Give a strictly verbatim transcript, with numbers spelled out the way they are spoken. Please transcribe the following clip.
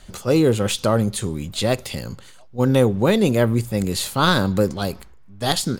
Players are starting to reject him. When they're winning, everything is fine, but like that's